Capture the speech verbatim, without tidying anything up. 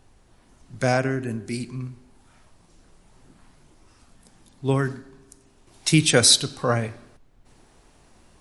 battered and beaten. Lord, teach us to pray.